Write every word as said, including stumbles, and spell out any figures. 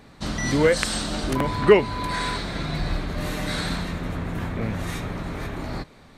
due, uno, go!